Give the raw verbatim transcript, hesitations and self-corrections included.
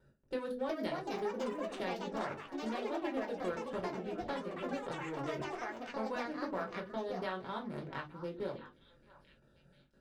There was one nest in a big, shaggy bark, and they wondered if the birds thought it would be pleasant to live under a roof, or whether the bark had fallen down on them after they built.